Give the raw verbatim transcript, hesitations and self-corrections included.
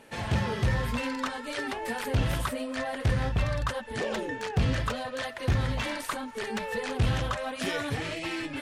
Something, feeling